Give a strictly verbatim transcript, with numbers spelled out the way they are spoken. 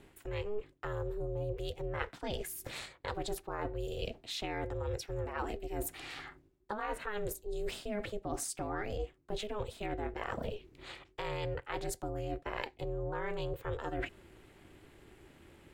listening um, who may be in that place, which is why we share the Moments from the Valley, because a lot of times you hear people's story, but you don't hear their valley. And I just believe that in learning from other people,